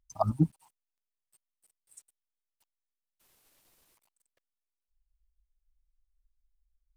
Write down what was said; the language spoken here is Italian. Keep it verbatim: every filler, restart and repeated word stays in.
Salve.